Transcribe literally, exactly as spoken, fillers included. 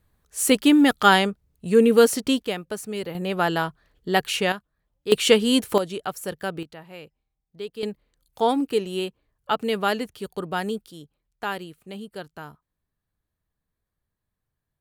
سکم میں قائم university campus میں رہنے والا لکشیا ایک شہید فوجی افسر کا بیٹا ہے لیکن قوم کے لیے اپنے والد کی قربانی کی تعریف نہیں کرتا۔